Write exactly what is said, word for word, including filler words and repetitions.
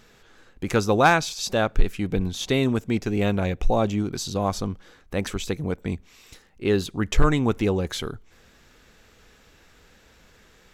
Because the last step, if you've been staying with me to the end, I applaud you. This is awesome. Thanks for sticking with me, is returning with the elixir.